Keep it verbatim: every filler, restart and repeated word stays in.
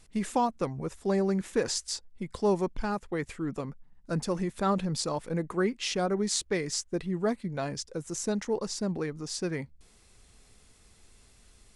He fought them with flailing fists. He clove a pathway through them, until he found himself in a great shadowy space that he recognized as the central assembly of the city.